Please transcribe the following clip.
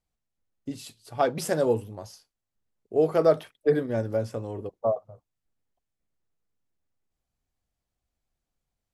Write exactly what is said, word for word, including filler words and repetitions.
Hiç hayır, bir sene bozulmaz. O kadar Türklerim yani ben sana orada.